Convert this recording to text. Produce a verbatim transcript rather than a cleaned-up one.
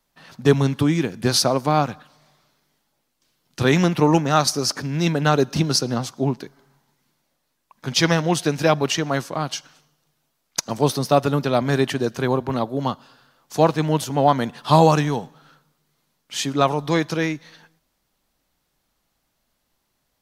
de mântuire, de salvare. Trăim într-o lume astăzi când nimeni n-are timp să ne asculte. Când cei mai mulți te întreabă ce mai faci. Am fost în Statele Unite ale Americii de trei ori până acum. Foarte mulți oameni, how are you? Și la vreo doi, trei